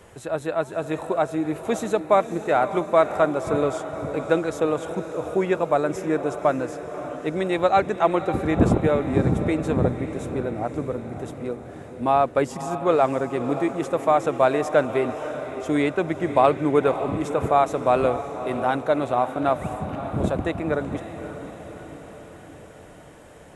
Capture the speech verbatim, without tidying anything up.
As as as as die as die fisiese part met die hardlooppart gaan, dan sal ons ek dink is sal ons goed 'n goeie gebalanseerde span is. Ek meen jy wil altyd almal tevrede speel deur expensive rugby te speel en hardloop rugby te speel. Maar basies is dit belangrik, jy moet die eerste fase balle kan wen. So jy het 'n bietjie balk nodig om eerste fase balle en dan kan ons af en af ons attacking rugby